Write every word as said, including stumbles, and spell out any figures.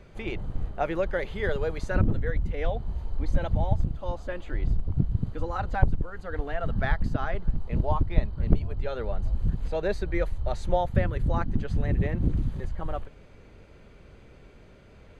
feed. Now if you look right here, the way we set up on the very tail, we set up all some tall sentries. Because a lot of times the birds are going to land on the back side and walk in and meet with the other ones. So this would be a, a small family flock that just landed in and is coming up.